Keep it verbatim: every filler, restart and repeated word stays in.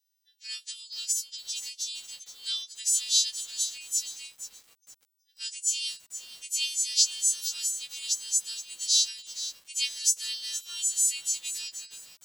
Продавалось внутри какие-то наукасы шестьсот тридцать. А где, где изящная софа с небрежно оставленной шалью, где хрустальная ваза с этими, как